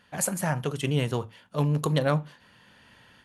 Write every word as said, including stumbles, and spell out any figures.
đã sẵn sàng cho cái chuyến đi này rồi. Ông công nhận không?